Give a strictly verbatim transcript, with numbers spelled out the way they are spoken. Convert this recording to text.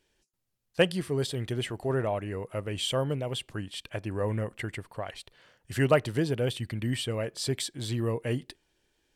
Thank you for listening to this recorded audio of a sermon that was preached at the Roanoke Church of Christ. If you would like to visit us, you can do so at six oh eight